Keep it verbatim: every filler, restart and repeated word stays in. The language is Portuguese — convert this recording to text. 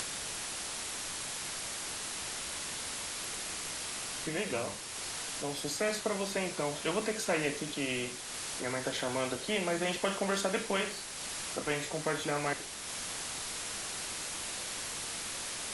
Que legal. Então, sucesso pra você então. Eu vou ter que sair aqui que minha mãe tá chamando aqui, mas a gente pode conversar depois. Dá pra gente compartilhar mais.